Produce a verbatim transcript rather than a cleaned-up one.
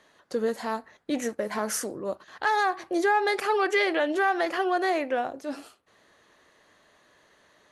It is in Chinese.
就被他一直被他数落啊！你居然没看过这个，你居然没看过那个，就